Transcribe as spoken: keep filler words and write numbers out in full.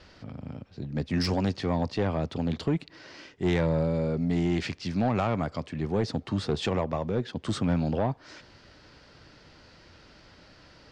Euh, ça a dû mettre une journée, tu vois, entière à tourner le truc. Et euh, mais effectivement, là, bah, quand tu les vois, ils sont tous sur leur barbecue, ils sont tous au même endroit.